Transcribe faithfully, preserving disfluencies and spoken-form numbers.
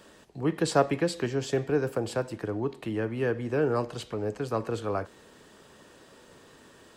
Vull que sàpigues que jo sempre he defensat i cregut que hi havia vida en altres planetes d'altres galàxies.